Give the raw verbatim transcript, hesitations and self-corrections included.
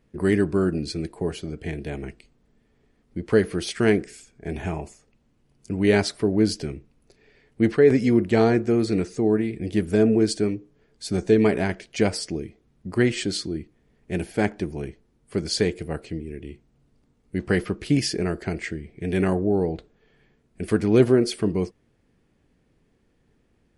greater burdens in the course of the pandemic. We pray for strength and health, and we ask for wisdom. We pray that you would guide those in authority and give them wisdom so that they might act justly, graciously, and effectively for the sake of our community. We pray for peace in our country and in our world, and for deliverance from both